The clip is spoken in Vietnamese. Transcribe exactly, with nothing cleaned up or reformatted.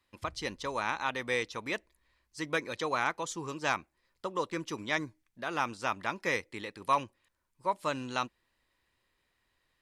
Phát triển châu Á A D B cho biết, dịch bệnh ở châu Á có xu hướng giảm, tốc độ tiêm chủng nhanh đã làm giảm đáng kể tỷ lệ tử vong, góp phần làm